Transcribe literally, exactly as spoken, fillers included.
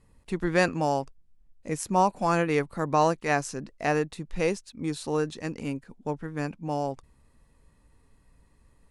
To prevent mold, a small quantity of carbolic acid added to paste, mucilage, and ink will prevent mold.